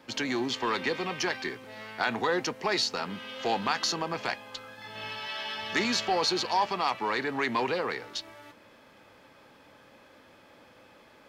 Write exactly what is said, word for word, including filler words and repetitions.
to use for a given objective and where to place them for maximum effect. These forces often operate in remote areas.